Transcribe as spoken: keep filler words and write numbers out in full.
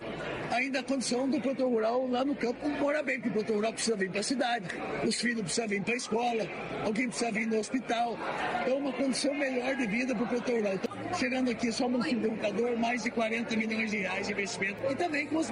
ainda a condição do produtor rural lá no campo morar bem, porque o produtor rural precisa vir para a cidade, os filhos precisam vir para a escola, alguém precisa vir no hospital. Então, uma condição melhor de vida para o produtor rural. Então, chegando aqui só no município do Educador, mais de quarenta milhões de reais de investimento. E também com os